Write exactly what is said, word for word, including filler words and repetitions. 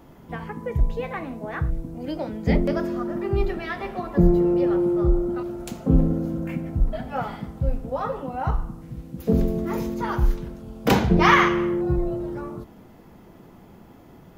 나 학교에서 피해 다닌 거야? 우리가 언제? 내가 자격증리 좀 해야 될 것 같아서 준비해왔어. 야, 너 이거 뭐 하는 거야? 아이, 참. 야!